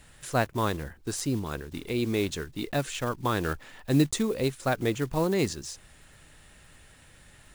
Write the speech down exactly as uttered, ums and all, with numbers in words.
flat minor, the C minor, the A major, the F sharp minor, and the two A flat major polonaises.